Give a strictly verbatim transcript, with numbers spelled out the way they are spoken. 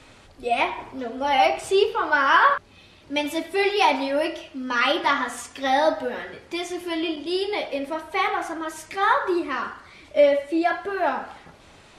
Ja, nu må jeg ikke sige for meget. Men selvfølgelig er det jo ikke mig, der har skrevet bøgerne. Det er selvfølgelig Line, en forfatter, som har skrevet de her øh, fire bøger.